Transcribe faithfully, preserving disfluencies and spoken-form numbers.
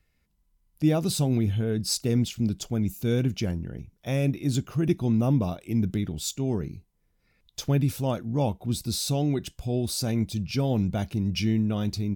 The other song we heard stems from the twenty-third of January and is a critical number in the Beatles' story. twenty Flight Rock was the song which Paul sang to John back in June nineteen